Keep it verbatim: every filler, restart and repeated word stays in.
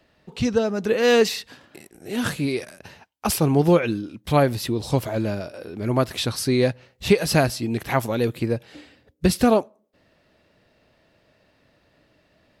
وكذا ما ادري ايش. يا اخي اصلا موضوع البرايفسي والخوف على معلوماتك الشخصيه شيء اساسي انك تحافظ عليه وكذا، بس ترى